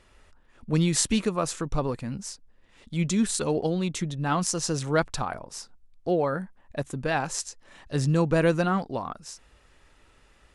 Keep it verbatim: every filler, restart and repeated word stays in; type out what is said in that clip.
When you speak of us Republicans, you do so only to denounce us as reptiles, or, at the best, as no better than outlaws.